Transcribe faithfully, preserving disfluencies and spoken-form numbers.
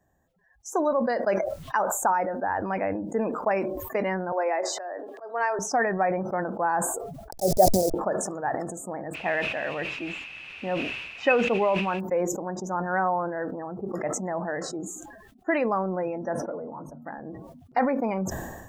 just a little bit like outside of that, and like I didn't quite fit in the way I should. Like when I started writing Throne of Glass, I definitely put some of that into Celaena's character, where she's, you know, shows the world one face, but when she's on her own, or, you know, when people get to know her, she's pretty lonely and desperately wants a friend. Everything in